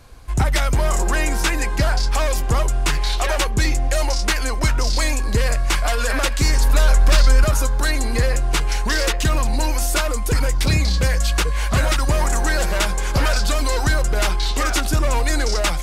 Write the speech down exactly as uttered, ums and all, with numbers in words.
I got more rings than you got hoes, bro. I bought my beat and my Bentley with the wing, yeah. I let my kids fly private up Supreme, yeah. Real killers move aside them, take that clean batch. I want the one with the real hair. I'm out the jungle real bad. Put a chinchilla on anywhere.